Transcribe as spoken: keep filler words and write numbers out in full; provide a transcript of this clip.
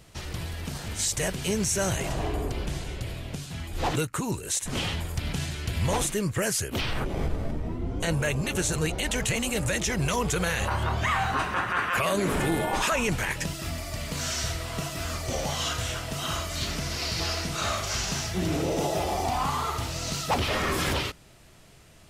Step inside. The coolest, most impressive, and magnificently entertaining adventure known to man. Kung Fu High Impact.